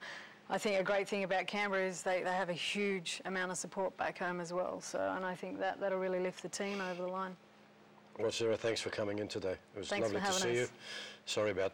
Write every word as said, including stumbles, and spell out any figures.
I think a great thing about Canberra is they, they have a huge amount of support back home as well. So, and I think that, that'll really lift the team over the line. Well, Sarah, thanks for coming in today. It was thanks lovely to see us. you. Sorry about